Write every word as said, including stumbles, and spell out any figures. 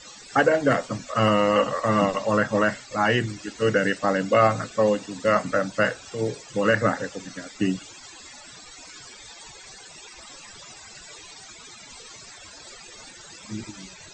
ada nggak uh, uh, oleh-oleh lain gitu dari Palembang atau juga pempek itu bolehlah rekomendasi. Hmm.